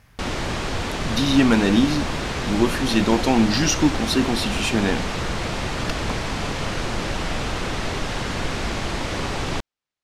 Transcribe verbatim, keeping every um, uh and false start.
Dixième analyse, vous refusez d'entendre jusqu'au Conseil constitutionnel.